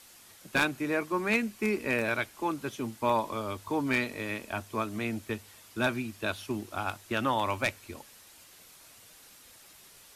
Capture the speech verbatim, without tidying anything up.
Tanti gli argomenti, eh, raccontaci un po' eh, come è attualmente la vita su a Pianoro Vecchio.